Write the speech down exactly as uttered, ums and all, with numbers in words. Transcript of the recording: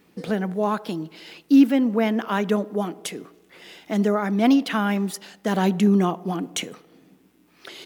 discipline of walking, even when I don't want to. And there are many times that I do not want to.